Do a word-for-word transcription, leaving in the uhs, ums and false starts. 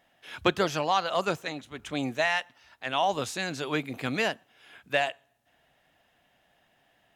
But there's a lot of other things between that and all the sins that we can commit that